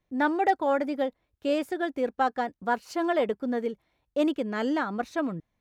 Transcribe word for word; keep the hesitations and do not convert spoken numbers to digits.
നമ്മുടെ കോടതികൾ കേസുകൾ തീർപ്പാക്കാൻ വർഷങ്ങൾ എടുക്കുന്നതിൽ എനിക്ക് നല്ല അമർഷമുണ്ട്.